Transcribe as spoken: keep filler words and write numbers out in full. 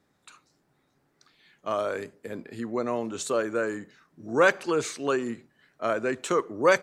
Uh, and he went on to say they recklessly, uh, they took reckless